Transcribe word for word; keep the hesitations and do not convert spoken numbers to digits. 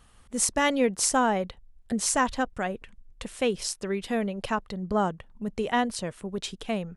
The Spaniard sighed and sat upright to face the returning Captain Blood with the answer for which he came.